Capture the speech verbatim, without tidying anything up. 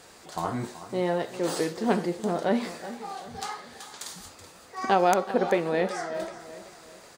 time. Yeah, that killed good time, definitely. Oh well, could have been worse.